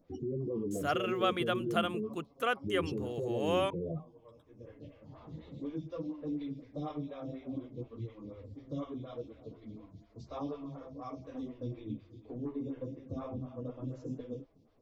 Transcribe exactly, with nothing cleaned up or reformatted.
सर्वमिदं धनं कुत्रत्यं भोः?